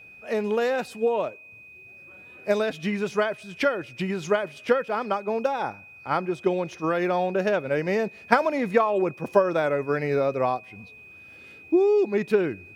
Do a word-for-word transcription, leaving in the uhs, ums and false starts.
Unless what? Unless Jesus raptures the church. If Jesus raptures the church, I'm not going to die. I'm just going straight on to heaven. Amen? How many of y'all would prefer that over any of the other options? Woo, me too.